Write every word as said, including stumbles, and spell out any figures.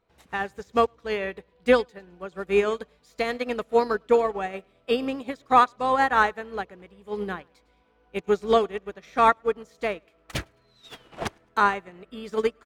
As the smoke cleared, Dilton was revealed, standing in the former doorway, aiming his crossbow at Ivan like a medieval knight. It was loaded with a sharp wooden stake. Ivan easily